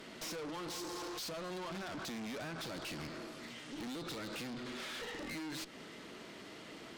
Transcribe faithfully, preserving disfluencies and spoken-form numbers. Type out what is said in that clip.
said once, so I don't know what happened to you. You act like him. You look like him. You